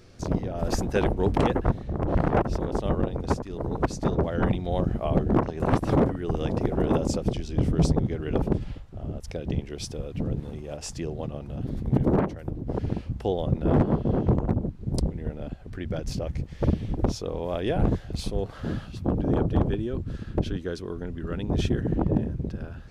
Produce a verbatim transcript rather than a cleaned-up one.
It's the uh, synthetic rope kit, so it's not running the steel rope, steel wire anymore. Uh, we, really like to, we really like to get rid of that stuff. It's usually the first thing we get rid of. Uh, it's kind of dangerous to, to run the uh, steel one on uh, when you're trying to pull on uh, when you're in a, a pretty bad stuck. So uh, yeah, so just want to do the update video, show you guys what we're going to be running this year, and uh,